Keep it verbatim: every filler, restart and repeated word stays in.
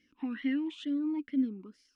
Her hair shone like a nimbus.